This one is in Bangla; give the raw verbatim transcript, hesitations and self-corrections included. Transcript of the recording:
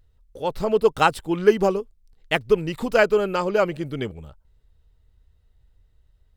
কথামতো কাজ করলেই ভালো। একদম নিখুঁত আয়তনের না হলে আমি কিন্তু নেব না।